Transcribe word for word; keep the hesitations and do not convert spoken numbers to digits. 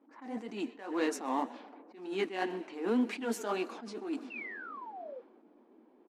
사례들이 있다고 해서 지금 이에 대한 대응 필요성이 커지고 있,